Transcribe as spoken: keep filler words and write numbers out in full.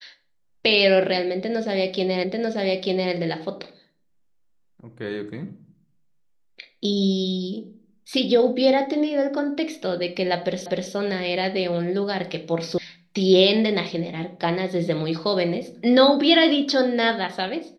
pero realmente no sabía quién era, realmente no sabía quién era el de la foto. Ok, ok. Y si yo hubiera tenido el contexto de que la pers- persona era de un lugar que por su tienden a generar canas desde muy jóvenes, no hubiera dicho nada, ¿sabes?